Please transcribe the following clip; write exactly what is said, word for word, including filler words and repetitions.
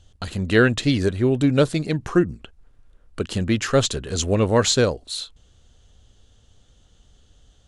I can guarantee that he will do nothing imprudent, but can be trusted as one of ourselves.